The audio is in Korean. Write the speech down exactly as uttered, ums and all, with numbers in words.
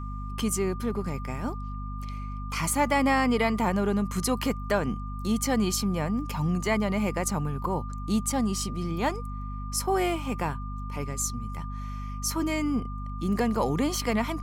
퀴즈 풀고 갈까요? 다사다난이란 단어로는 부족했던 이천이십 년 경자년의 해가 저물고 이천이십일 년 소의 해가 밝았습니다. 소는 인간과 오랜 시간을 함께